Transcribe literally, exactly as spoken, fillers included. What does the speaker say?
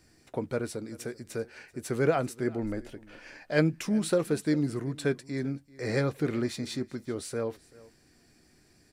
comparison. It's a it's a it's a very unstable metric. And true self-esteem is rooted in a healthy relationship with yourself,